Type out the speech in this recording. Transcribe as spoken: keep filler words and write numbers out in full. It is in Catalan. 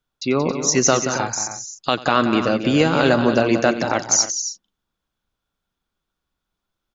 si és el cas, el canvi de via a la modalitat Arts.